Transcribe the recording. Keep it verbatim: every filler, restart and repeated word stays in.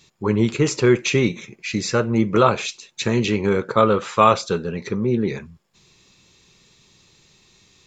When he kissed her cheek, she suddenly blushed, changing her color faster than a chameleon.